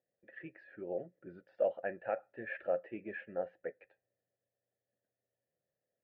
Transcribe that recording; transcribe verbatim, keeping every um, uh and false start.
Kriegsführung besitzt auch einen taktisch-strategischen Aspekt.